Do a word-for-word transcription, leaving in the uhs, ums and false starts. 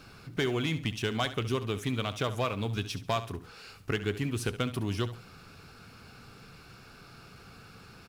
pe olimpice, Michael Jordan fiind în acea vară, în optzeci și patru, pregătindu-se pentru joc